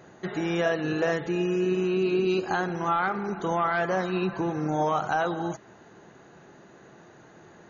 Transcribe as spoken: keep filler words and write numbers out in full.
التي أنعمت عليكم وأوفوا